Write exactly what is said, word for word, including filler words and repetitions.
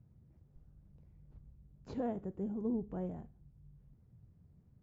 че это ты глупая